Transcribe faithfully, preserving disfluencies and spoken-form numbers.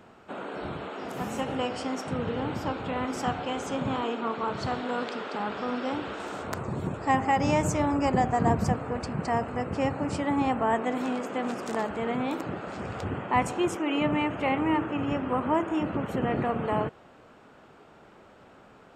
अक्षर collection studio. सब friends सब कैसे हैं? आई होप आप सब लोग ठीक ठाक होंगे, खैर खैरियत से होंगे। अल्लाह ताला आप सबको ठीक ठाक रखे, खुश रहें, आबाद रहें, इस तरह मुस्कुराते रहें। आज की इस वीडियो में फ्रेंड में आपके लिए बहुत ही खूबसूरत टॉप ब्लाउज